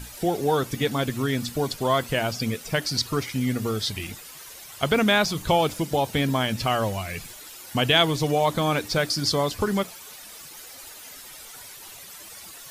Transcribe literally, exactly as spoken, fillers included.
Fort Worth to get my degree in sports broadcasting at Texas Christian University. I've been a massive college football fan my entire life. My dad was a walk-on at Texas, so I was pretty much